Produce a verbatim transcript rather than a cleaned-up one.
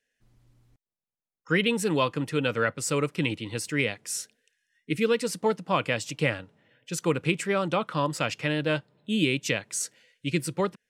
Greetings and welcome to another episode of Canadian History X. If you'd like to support the podcast, you can. Just go to patreon.com slash Canada EHX. You can support